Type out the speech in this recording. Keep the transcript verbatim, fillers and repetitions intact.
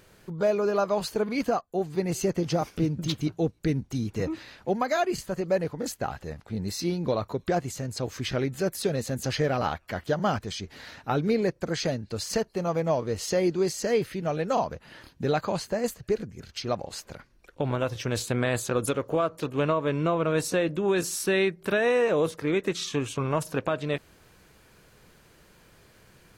bello della vostra vita, o ve ne siete già pentiti o pentite, o magari state bene come state, quindi single, accoppiati, senza ufficializzazione, senza cera l'H. Chiamateci al milletrecento sette nove nove sei due sei fino alle nove della costa est per dirci la vostra. O mandateci un sms allo zero quattro due nove nove nove sei due sei tre o scriveteci sulle nostre pagine